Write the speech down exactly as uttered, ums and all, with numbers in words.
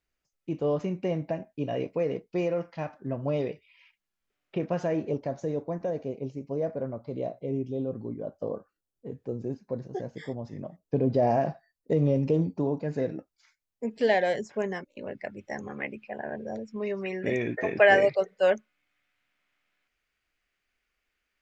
y todos intentan y nadie puede, pero el Cap lo mueve. ¿Qué pasa ahí? El Cap se dio cuenta de que él sí podía, pero no quería herirle el orgullo a Thor. Entonces, por eso se hace como si no. Pero ya en Endgame tuvo que hacerlo. Claro, es buen amigo el Capitán América, la verdad, es muy humilde Sí, sí, comparado sí. con Thor.